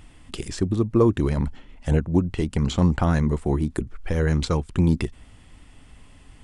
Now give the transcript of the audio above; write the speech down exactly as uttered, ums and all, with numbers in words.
in case it was a blow to him, and it would take him some time before he could prepare himself to meet it.